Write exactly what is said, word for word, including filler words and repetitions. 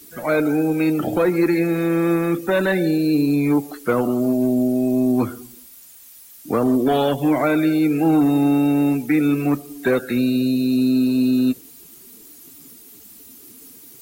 فعلوا من خير فلن يكفروه والله عليم بالمتقين.